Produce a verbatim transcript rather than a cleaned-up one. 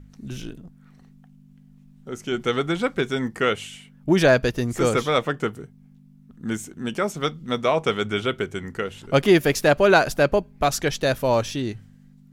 Je... Parce que t'avais déjà pété une coche. Oui, j'avais pété une ça, coche. C'était pas la fois que t'as... Mais, mais quand ça fait mettre dehors, t'avais déjà pété une coche. Là. Ok, fait que c'était pas, la... c'était pas parce que j'étais fâché.